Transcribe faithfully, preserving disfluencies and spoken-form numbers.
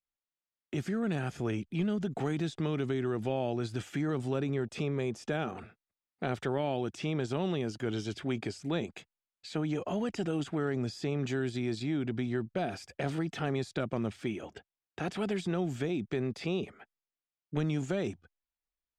If you're an athlete, you know the greatest motivator of all is the fear of letting your teammates down. After all, a team is only as good as its weakest link, so you owe it to those wearing the same jersey as you to be your best every time you step on the field. That's why there's no vape in team. When you vape,